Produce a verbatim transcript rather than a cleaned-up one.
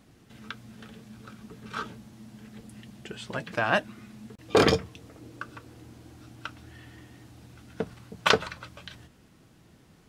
Just like that.